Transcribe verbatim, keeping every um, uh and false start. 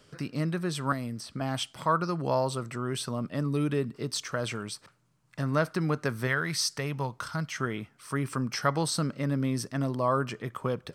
At the end of his reign, smashed part of the walls of Jerusalem and looted its treasures, and left him with a very stable country, free from troublesome enemies and a large equipped